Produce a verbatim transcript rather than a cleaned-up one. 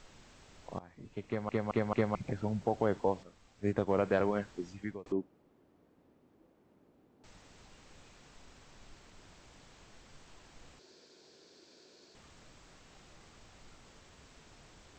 Ay, que, que, que, que, que, que son un poco de cosas. Si te acuerdas de algo en específico tú.